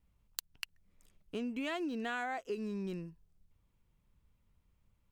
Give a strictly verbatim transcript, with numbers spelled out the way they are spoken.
Ndua nyinara enyinyin.